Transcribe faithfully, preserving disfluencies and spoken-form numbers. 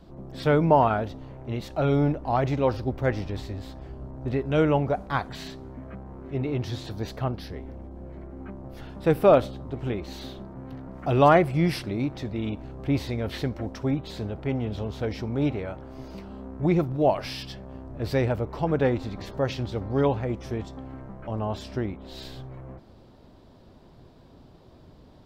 so mired in its own ideological prejudices that it no longer acts in the interests of this country. So first, the police. Alive usually to the policing of simple tweets and opinions on social media, we have watched as they have accommodated expressions of real hatred on our streets.